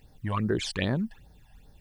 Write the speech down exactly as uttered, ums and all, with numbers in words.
You understand?